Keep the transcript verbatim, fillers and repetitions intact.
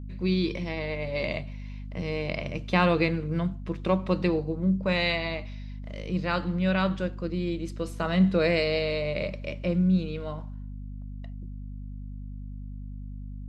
Qui eh, eh, è chiaro che non- purtroppo devo comunque, eh, il, ra- il mio raggio ecco, di, di spostamento è, è- è minimo.